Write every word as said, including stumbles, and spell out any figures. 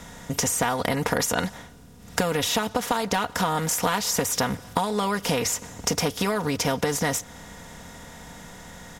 to sell in person. Go to shopify.com slash system, all lowercase, to take your retail business